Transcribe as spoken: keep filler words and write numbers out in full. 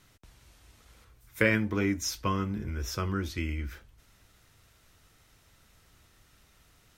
Fan blades spun in the summer's eve.